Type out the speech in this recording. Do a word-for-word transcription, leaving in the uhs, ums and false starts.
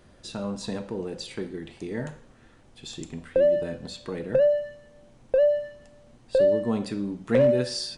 Sound sample that's triggered here, just so you can preview that in Spriter. So we're going to bring this